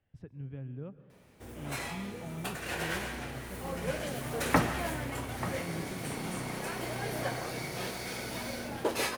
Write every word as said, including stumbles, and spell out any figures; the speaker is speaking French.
cette nouvelle-là. Et puis, on est sur...